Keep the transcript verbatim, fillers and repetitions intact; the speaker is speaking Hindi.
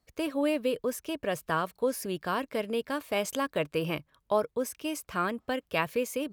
ते हुए वे उसके प्रस्ताव को स्वीकार करने का फैसला करते हैं और उसके स्थान पर कैफ़े से